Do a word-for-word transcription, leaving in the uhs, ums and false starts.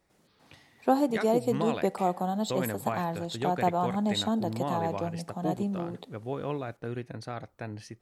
راه دیگری که دود به کارکنانش احساس ارزش داد و به آنها نشان داد که توجه می‌کند این بود.